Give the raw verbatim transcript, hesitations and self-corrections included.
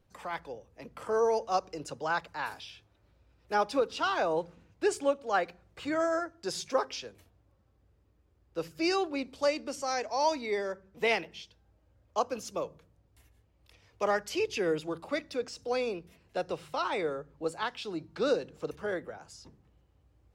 crackle and curl up into black ash. Now, to a child, this looked like pure destruction. The field we'd played beside all year vanished, up in smoke. But our teachers were quick to explain that the fire was actually good for the prairie grass.